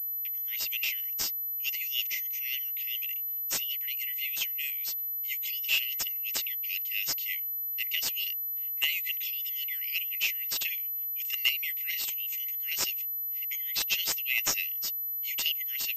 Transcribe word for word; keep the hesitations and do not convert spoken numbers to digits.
Progressive Insurance. Whether you love true crime or comedy, celebrity interviews or news, you call the shots on what's in your podcast queue. And guess what? Now you can call them on your auto insurance too, with the Name Your Price tool from Progressive. It works just the way it sounds. You tell Progressive